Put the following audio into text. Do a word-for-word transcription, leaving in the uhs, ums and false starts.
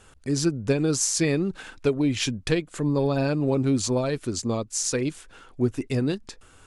Is it then a sin that we should take from the land one whose life is not safe within it?